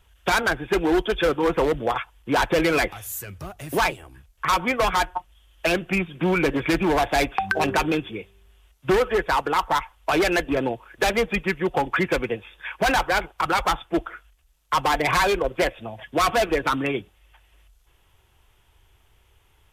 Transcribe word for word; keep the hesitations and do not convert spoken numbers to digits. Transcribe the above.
Sana se we to tell those wo you are telling lies. Why? Have we not had M Ps do legislative oversight on government here? Those days are Ablakwa or Yenadiano doesn't give you concrete evidence. When Ablakwa spoke about the hiring of jets, no, one of them is I'm